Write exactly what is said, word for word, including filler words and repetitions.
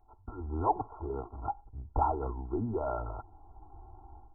explosive diarrhea.